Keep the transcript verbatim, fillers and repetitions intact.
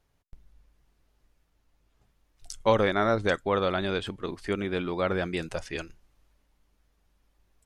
Ordenadas de acuerdo al año de su producción y del lugar de ambientación.